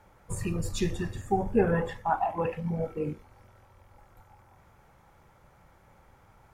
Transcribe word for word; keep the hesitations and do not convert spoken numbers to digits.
He was tutored for a period by Edward Morby.